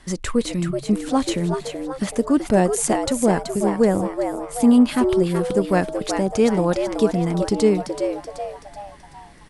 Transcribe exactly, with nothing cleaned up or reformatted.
The twittering and fluttering as the good birds set to work with a will, singing happily over the work which their dear Lord had given them to do.